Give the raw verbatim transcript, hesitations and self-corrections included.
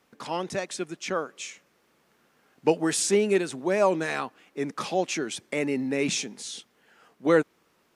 the context of the church. But we're seeing it as well now in cultures and in nations, where